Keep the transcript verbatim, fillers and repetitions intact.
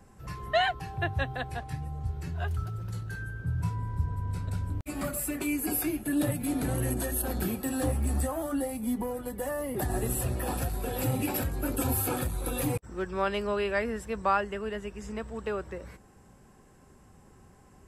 Mercedes seat लेगी मेरे जैसा ढीट लेगी जो लेगी बोल दे। गुड मॉर्निंग हो गई गाइस। इसके बाल देखो जैसे किसी ने पूटे होते।